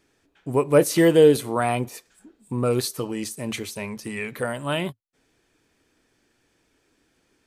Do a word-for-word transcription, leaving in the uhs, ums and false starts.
Let's hear those ranked most to least interesting to you currently.